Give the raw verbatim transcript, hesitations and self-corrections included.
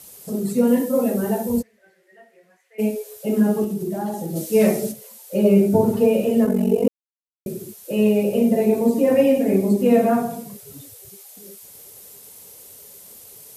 soluciona el problema de la concentración de la tierra esté en una política de acceso a tierra. Eh, porque en la medida que eh, entreguemos tierra y entreguemos tierra,